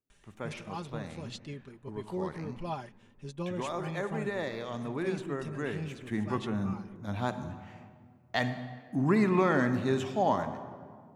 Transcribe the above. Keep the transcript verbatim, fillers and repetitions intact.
professional Mister Osborne flushed deeply, but before he could reply, his daughter to go out every day on the Williamsburg Bridge between Brooklyn and Manhattan and relearn his horn.